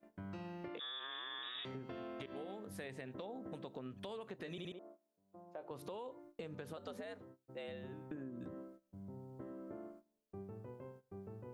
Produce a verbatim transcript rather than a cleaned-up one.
Llegó, se sentó junto con todo lo que tenía, se acostó, empezó a toser. El